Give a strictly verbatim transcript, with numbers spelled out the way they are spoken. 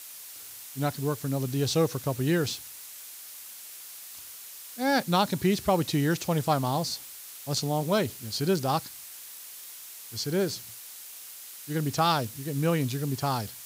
You're not going to work for another D S O for a couple years. Eh, non-compete's probably two years, twenty-five miles. Well, that's a long way. Yes, it is, Doc. Yes, it is. You're going to be tied. You're getting millions. You're going to be tied.